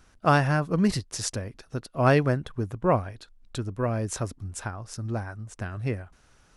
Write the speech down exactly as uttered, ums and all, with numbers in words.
I have omitted to state that I went with the bride to the bride's husband's house and lands down here.